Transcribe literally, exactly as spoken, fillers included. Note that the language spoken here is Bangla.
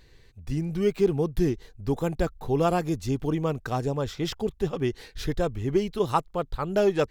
দিন দুয়েকের মধ্যে দোকানটা খোলার আগে যে পরিমাণ কাজ আমায় শেষ করতে হবে সেটা ভেবেই তো হাত পা ঠাণ্ডা হয়ে যাচ্ছে।